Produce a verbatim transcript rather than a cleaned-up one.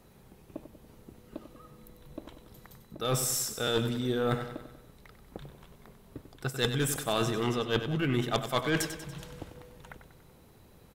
dass äh, wir, dass der Blitz quasi unsere Bude nicht abfackelt.